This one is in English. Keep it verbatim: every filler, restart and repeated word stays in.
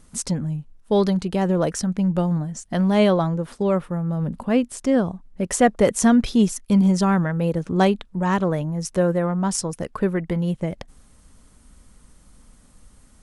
Instantly, folding together like something boneless, and lay along the floor for a moment quite still, except that some piece in his armor made a light rattling as though there were muscles that quivered beneath it.